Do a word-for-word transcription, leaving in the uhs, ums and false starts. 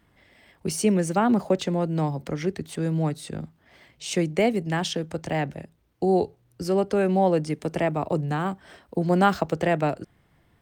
Усі ми з вами хочемо одного – прожити цю емоцію, що йде від нашої потреби. У золотої молоді потреба одна, у монаха потреба